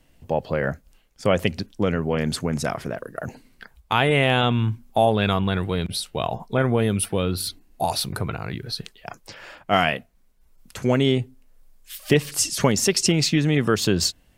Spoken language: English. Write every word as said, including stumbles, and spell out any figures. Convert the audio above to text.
ball player. So I think Leonard Williams wins out for that regard. I am all in on Leonard Williams as well. Leonard Williams was awesome coming out of U S C. Yeah. All right. twenty fifteen, twenty sixteen, excuse me, versus